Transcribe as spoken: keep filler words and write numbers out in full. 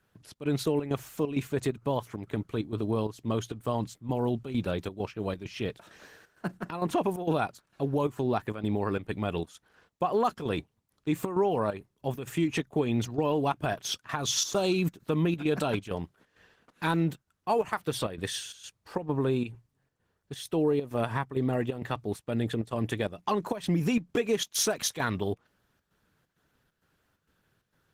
but installing a fully fitted bathroom complete with the world's most advanced moral bidet to wash away the shit. And on top of all that, a woeful lack of any more Olympic medals. But luckily, the furore of the future Queen's royal wapettes has saved the media day, John. And I would have to say, this probably the story of a happily married young couple spending some time together. Unquestionably the biggest sex scandal